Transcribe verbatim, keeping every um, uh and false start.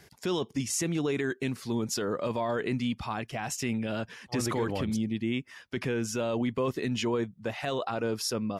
Philip, the simulator influencer of our indie podcasting uh, Discord community, because uh, we both enjoy the hell out of some uh,